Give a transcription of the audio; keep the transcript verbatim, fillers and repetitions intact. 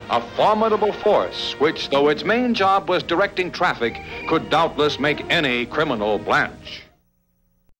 A formidable force, which, though its main job was directing traffic, could doubtless make any criminal blanch.